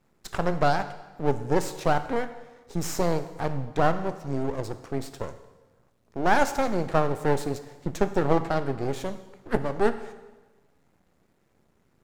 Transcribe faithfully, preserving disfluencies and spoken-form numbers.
He's coming back with this chapter. He's saying, I'm done with you as a priesthood. Last time he encountered the Pharisees, he took their whole congregation, remember?